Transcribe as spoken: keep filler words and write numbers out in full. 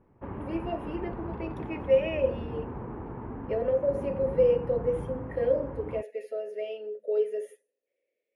vivo a vida como tem que viver e eu não consigo ver todo esse encanto que as pessoas veem em coisas